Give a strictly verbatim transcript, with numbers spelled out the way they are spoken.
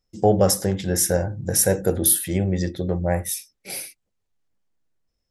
participou bastante dessa, dessa época dos filmes e tudo mais.